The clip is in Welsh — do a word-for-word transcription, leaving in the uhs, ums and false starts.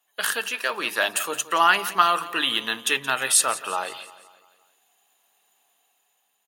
Ychydig a wyddent fod blaidd mawr blin yn dyn ar ei sodlau.